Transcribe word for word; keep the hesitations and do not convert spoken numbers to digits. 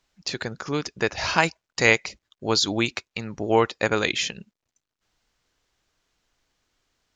to conclude that HiTech was weak in board evaluation.